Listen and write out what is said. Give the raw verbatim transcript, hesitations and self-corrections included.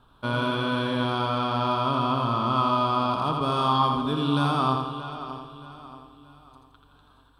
يا أبا عبد الله